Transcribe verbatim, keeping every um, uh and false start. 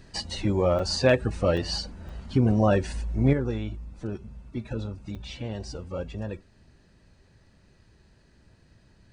to uh, sacrifice human life merely for because of the chance of uh, genetic